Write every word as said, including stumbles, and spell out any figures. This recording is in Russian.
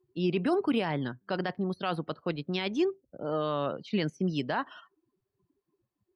И ребенку реально, когда к нему сразу подходит не один э, член семьи, да,